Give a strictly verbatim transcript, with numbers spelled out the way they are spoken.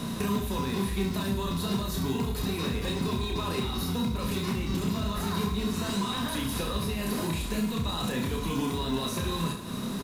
Troufoli, Puškin Time Warp za dvacku, koktejly, venkovní bary a vstup pro všechny do dvaceti hodin zdarma. Přijď to rozjet už tento pátek do klubu nula nula sedm.